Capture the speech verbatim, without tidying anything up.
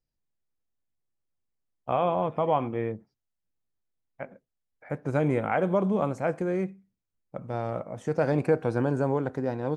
اه اه طبعا. ب- حته ثانيه، عارف برضو انا ساعات كده ايه، ب- شويه اغاني كده بتوع زمان زي ما بقول لك كده يعني.